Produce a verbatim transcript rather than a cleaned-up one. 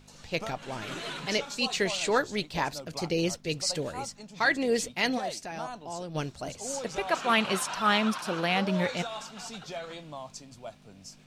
pickup line, and it features short recaps of today's big stories, hard news and lifestyle, all in one place. The pickup line is timed to land in your inbox.